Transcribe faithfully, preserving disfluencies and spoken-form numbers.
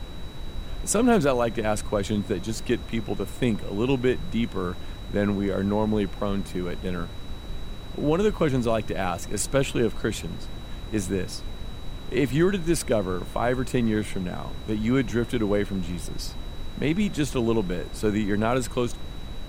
Sometimes I like to ask questions that just get people to think a little bit deeper than we are normally prone to at dinner. One of the questions I like to ask, especially of Christians, is this. If you were to discover five or ten years from now that you had drifted away from Jesus, maybe just a little bit so that you're not as close